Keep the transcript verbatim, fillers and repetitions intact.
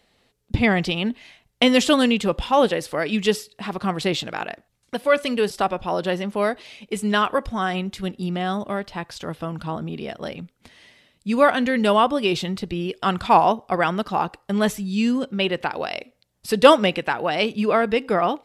parenting, and there's still no need to apologize for it. You just have a conversation about it. The fourth thing to stop apologizing for is not replying to an email or a text or a phone call immediately. You are under no obligation to be on call around the clock unless you made it that way. So don't make it that way. You are a big girl.